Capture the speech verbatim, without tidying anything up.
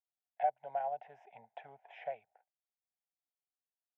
Abnormalities in tooth shape.